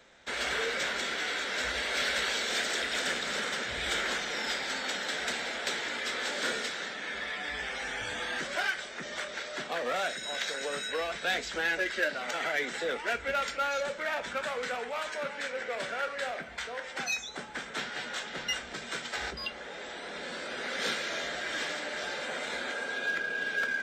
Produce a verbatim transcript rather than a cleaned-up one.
All right. Awesome work, bro. Thanks, man. Take care now. All right, you too. Wrap it up, man. Wrap it up. Come on, we got one more thing to go. Hurry up. Don't stop.